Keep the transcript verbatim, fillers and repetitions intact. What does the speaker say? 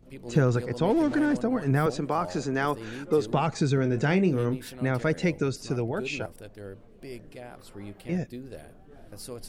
Taylor's like, it's all organized, don't worry. And now it's in boxes, and now those boxes are in the dining room. Now if I take those to the workshop, that there are big gaps where you can't yeah. do that. And so it's